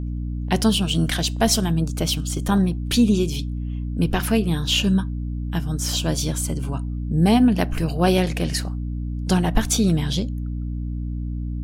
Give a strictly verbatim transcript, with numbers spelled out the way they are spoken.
Attention, je ne crache pas sur la méditation, c'est un de mes piliers de vie. Mais parfois, il y a un chemin avant de choisir cette voie, même la plus royale qu'elle soit. Dans la partie immergée,